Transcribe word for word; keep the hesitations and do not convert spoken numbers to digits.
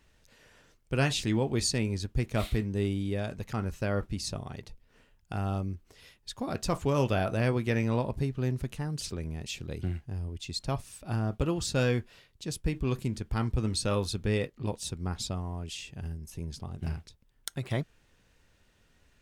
But actually what we're seeing is a pickup in the uh, the kind of therapy side. Um, it's quite a tough world out there. We're getting a lot of people in for counselling, actually, mm. uh, which is tough. Uh, but also just people looking to pamper themselves a bit, lots of massage and things like mm. that. Okay.